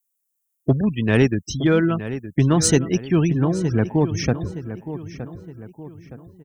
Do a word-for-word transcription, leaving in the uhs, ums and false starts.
Au bout d'une allée de tilleuls, une ancienne écurie longe la cour du château.